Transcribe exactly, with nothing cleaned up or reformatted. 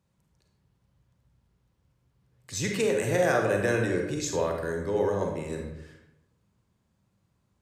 Because you can't have an identity of a peace walker and go around being